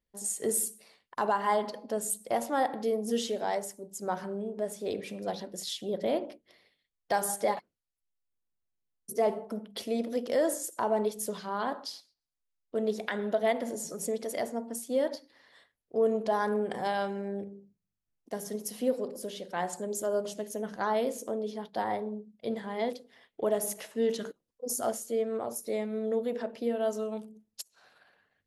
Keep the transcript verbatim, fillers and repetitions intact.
Das ist aber halt, das erstmal den Sushi-Reis gut zu machen, was ich ja eben schon gesagt habe, ist schwierig. Dass der, dass der halt gut klebrig ist, aber nicht zu hart und nicht anbrennt. Das ist uns nämlich das erste Mal passiert. Und dann, ähm, dass du nicht zu viel Ro- Sushi-Reis nimmst, weil sonst schmeckst du nach Reis und nicht nach deinem Inhalt. Oder es quillt raus aus dem, aus dem Nori-Papier oder so.